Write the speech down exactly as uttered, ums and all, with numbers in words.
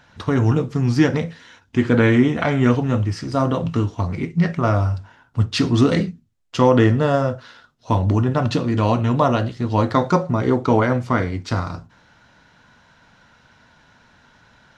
thuê huấn luyện viên riêng ấy, thì cái đấy anh nhớ không nhầm thì sẽ dao động từ khoảng ít nhất là một triệu rưỡi cho đến ờ, khoảng bốn đến năm triệu gì đó, nếu mà là những cái gói cao cấp mà yêu cầu em phải trả